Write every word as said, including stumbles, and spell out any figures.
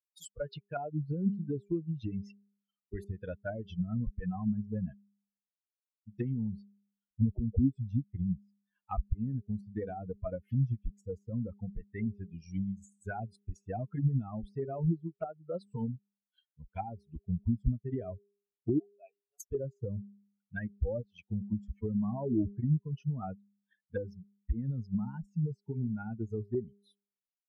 praticados antes da sua vigência, por se tratar de norma penal mais benéfica. Item onze. No concurso de crimes, a pena considerada para fins de fixação da competência do juizado especial criminal será o resultado da soma, no caso do concurso material, ou da exasperação, na hipótese de concurso formal ou crime continuado, das penas máximas cominadas aos delitos.